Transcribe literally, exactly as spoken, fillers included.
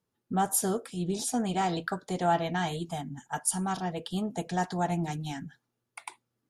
Batzuk ibiltzen dira helikopteroarena egiten, atzamarrarekin teklatuaren gainean.